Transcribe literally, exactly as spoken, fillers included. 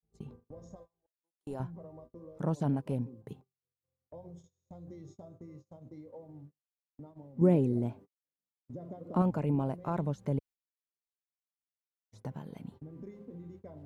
Lukija Rosanna Kemppi. Raille. Ankarimmalle arvostelijalle ystävälleni.